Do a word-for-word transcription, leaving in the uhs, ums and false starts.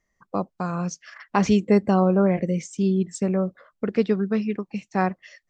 papás, has intentado lograr decírselo, porque yo me imagino que estar